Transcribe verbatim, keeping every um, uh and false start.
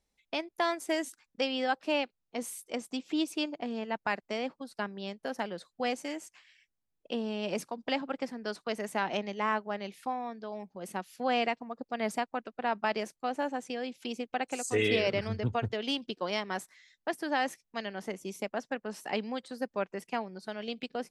Entonces, debido a que es, es difícil eh, la parte de juzgamiento, o sea, los jueces, eh, es complejo porque son dos jueces a- en el agua, en el fondo, un juez afuera, como que ponerse de acuerdo para varias cosas ha sido difícil para que lo Sí, consideren un deporte olímpico. Y además, pues tú sabes, bueno, no sé si sepas, pero pues hay muchos deportes que aún no son olímpicos